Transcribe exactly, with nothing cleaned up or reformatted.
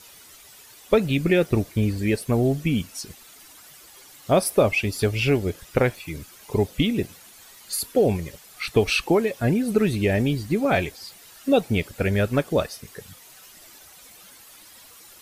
погибли от рук неизвестного убийцы. Оставшийся в живых Трофим Крупилин вспомнил, что в школе они с друзьями издевались над некоторыми одноклассниками.